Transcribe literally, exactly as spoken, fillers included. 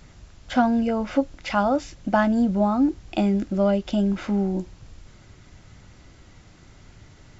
Chong You-fook Charles, Bani Buang and Loy Keng Foo.